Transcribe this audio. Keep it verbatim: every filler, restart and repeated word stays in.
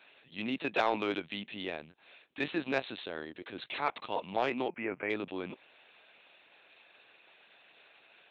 you need to download a V P N. This is necessary because CapCut might not be available in